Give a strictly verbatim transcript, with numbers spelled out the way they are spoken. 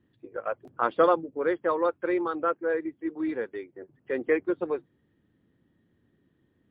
Așa la București au luat trei mandate la redistribuire, de exemplu. Ce încerc eu să vă